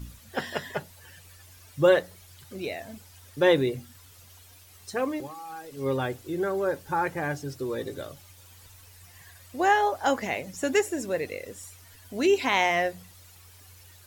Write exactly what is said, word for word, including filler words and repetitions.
But yeah, baby, tell me why you were like, you know what, podcast is the way to go. Well, okay, so this is what it is. We have